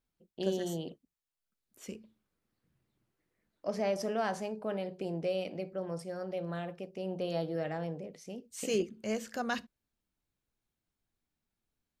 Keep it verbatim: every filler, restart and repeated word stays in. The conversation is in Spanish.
Entonces, Y, sí, o sea, eso lo hacen con el fin de, de promoción, de marketing, de ayudar a vender, ¿sí? Sí. sí, es ca- más